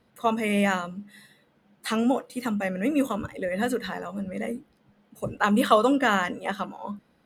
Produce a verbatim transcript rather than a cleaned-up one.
ความพยายามทั้งหมดที่ทำไปมันไม่มีความหมายเลยถ้าสุดท้ายแล้วมันไม่ได้ผลตามที่เขาต้องการอย่างเงี้ยค่ะหมอ